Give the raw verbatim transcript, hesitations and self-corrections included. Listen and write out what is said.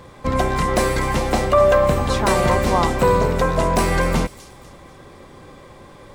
Triad walk.